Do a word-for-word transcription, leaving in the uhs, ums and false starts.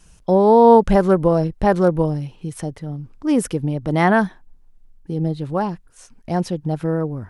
"Oh, peddler boy, peddler boy," he said to him, "please give me a banana." The image of wax answered never a word.